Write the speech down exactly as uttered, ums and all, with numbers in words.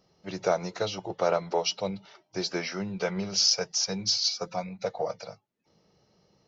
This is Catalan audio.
britàniques ocuparen Boston des de juny de mil set-cents setanta-quatre.